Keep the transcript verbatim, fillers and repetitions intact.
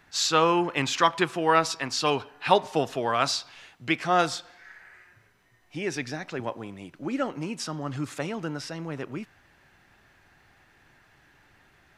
so instructive for us and so helpful for us because he is exactly what we need. We don't need someone who failed in the same way that we